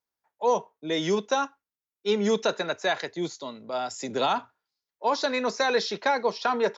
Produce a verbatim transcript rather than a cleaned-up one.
או ליוטה, אם יוטה תנצח את יוסטון בסדרה, או שאני נוסע לשיקגו, שם